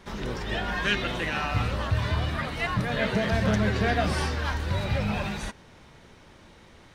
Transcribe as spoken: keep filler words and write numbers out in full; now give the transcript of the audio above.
Velho,